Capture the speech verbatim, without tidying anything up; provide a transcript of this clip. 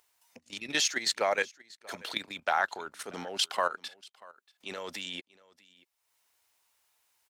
the industry's got it completely backward for the most part. You know, the